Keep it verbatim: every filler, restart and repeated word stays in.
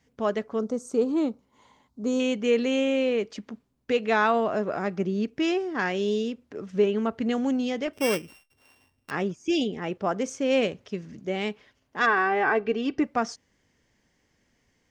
Pode acontecer de dele, tipo, pegar o- a, a gripe, aí vem uma pneumonia depois. Aí sim, aí pode ser que, né? Ah, a gripe passou.